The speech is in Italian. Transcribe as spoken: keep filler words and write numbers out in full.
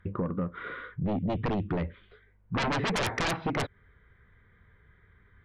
ricordo di, di triple. Golden State è la classica